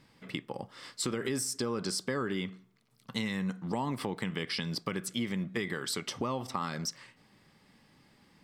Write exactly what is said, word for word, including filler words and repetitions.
people. So there is still a disparity in wrongful convictions, but it's even bigger. So twelve times